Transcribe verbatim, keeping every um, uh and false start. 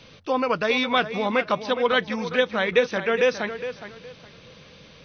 तो हमें बताइए मत, वो हमें कब से बोल रहा है ट्यूसडे फ्राइडे सैटरडे संडे।